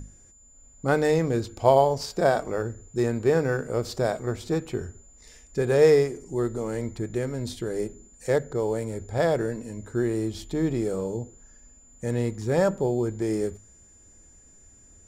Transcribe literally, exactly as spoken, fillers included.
My name is Paul Statler, the inventor of Statler Stitcher. Today we're going to demonstrate echoing a pattern in Create Studio. An example would be if